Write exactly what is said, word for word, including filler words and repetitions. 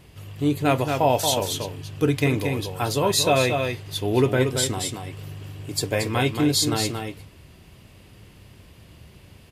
And you can have, you can a half, half size. size. But again, but again guys, guys, as I say, say, it's all about, all about the, snake. the snake. It's about, it's about making, making the snake, the snake